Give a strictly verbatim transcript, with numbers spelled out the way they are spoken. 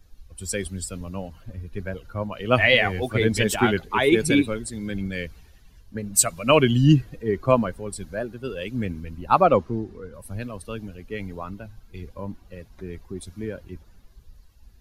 og til statsministeren, hvornår det valg kommer, eller ja, ja, okay, for den sags skyld et flertal i Folketinget, men, men så hvornår det lige kommer i forhold til et valg, det ved jeg ikke, men, men vi arbejder jo på og forhandler jo stadig med regeringen i Rwanda om at kunne etablere et